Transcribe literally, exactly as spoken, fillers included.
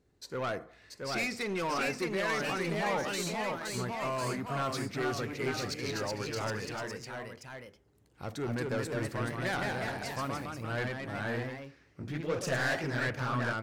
Stay white. Stay white. Señor. Señor. Oh, you pronounce your J's like H's because you're all retarded. Retarded. Retarded. I have to admit that was pretty funny. Yeah, yeah, it's funny. When I, when I, when people attack and then I pound on